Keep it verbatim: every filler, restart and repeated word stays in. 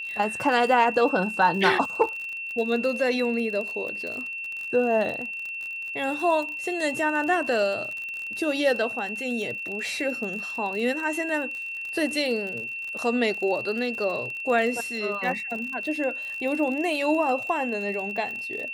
哎，看来大家都很烦恼。我们都在用力的活着。对，然后现在加拿大的就业的环境也不是很好，因为他现在最近和美国的那个关系，加上他就是有种内忧外患的那种感觉。